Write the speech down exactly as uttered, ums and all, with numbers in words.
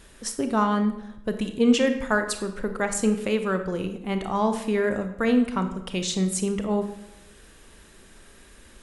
Mostly gone, but the injured parts were progressing favorably, and all fear of brain complications seemed over.